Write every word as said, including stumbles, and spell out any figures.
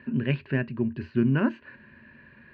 Rechtfertigung des Sünders.